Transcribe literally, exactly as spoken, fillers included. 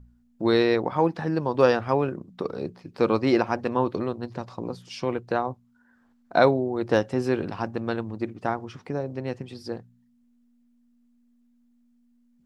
و- وحاول تحل الموضوع، يعني حاول ت- تراضيه لحد ما، وتقول له ان انت هتخلص الشغل بتاعه، او تعتذر لحد ما للمدير بتاعك، وشوف كده الدنيا هتمشي ازاي.